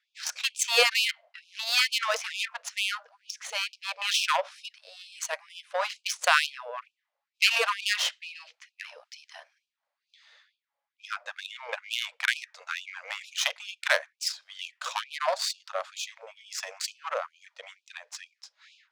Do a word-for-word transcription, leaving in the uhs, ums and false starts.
skizzieren, wie genau unsere Arbeitswelt aussieht, wie wir arbeiten in, sagen wir, fünf bis zehn Jahren. Welche Rolle spielt I o T dann? Ja, da haben wir immer mehr Geräte und auch immer mehr verschiedene Geräte, wie Kameras oder auch verschiedene Sensoren, die heute im Internet sind.